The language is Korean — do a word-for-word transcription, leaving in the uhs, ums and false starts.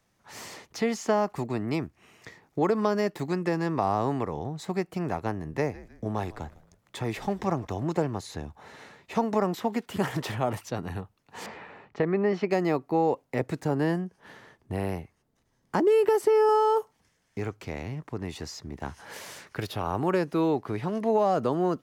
칠사구구 님, 오랜만에 두근대는 마음으로 소개팅 나갔는데 오마이갓, 저희 형부랑 너무 닮았어요. 형부랑 소개팅하는 줄 알았잖아요. 재밌는 시간이었고 애프터는 네, 안녕히 가세요 이렇게 보내주셨습니다. 그렇죠. 아무래도 그 형부와 너무